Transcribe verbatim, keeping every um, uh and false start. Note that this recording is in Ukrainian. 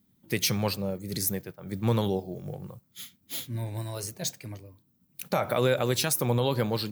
Те, чим можна відрізнити там, від монологу, умовно. Ну, в монолозі теж таке можливо. Так, але, але часто монологи можуть